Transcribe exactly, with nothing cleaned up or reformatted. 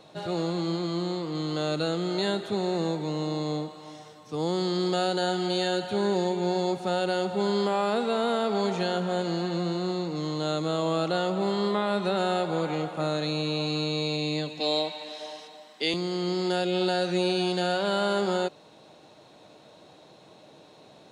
ثم لم يتوبوا ثم لم يتوبوا فلهم عذاب جهنم ولهم عذاب الحريق. إن الذين آمنوا